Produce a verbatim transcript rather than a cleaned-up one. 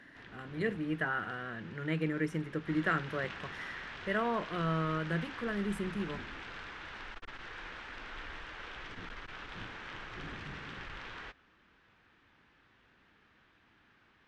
a miglior vita, eh, non è che ne ho risentito più di tanto, ecco. Però eh, da piccola ne risentivo.